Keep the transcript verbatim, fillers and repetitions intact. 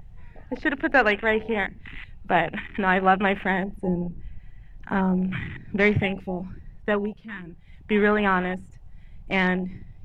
I should have put that like right here. But no, I love my friends, and um, I'm very thankful that we can be really honest and